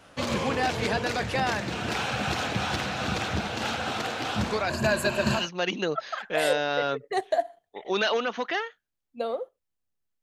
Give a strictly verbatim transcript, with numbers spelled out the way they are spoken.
هنا في هذا المكان كرة اجتازت الخط مارينو. Una una foca? No.